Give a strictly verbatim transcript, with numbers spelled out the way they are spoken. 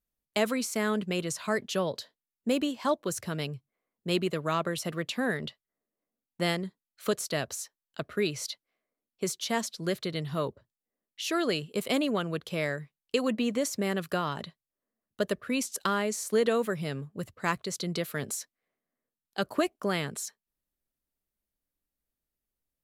Every sound made his heart jolt. Maybe help was coming. Maybe the robbers had returned. Then, footsteps, a priest. His chest lifted in hope. Surely, if anyone would care, it would be this man of God. But the priest's eyes slid over him with practiced indifference. A quick glance.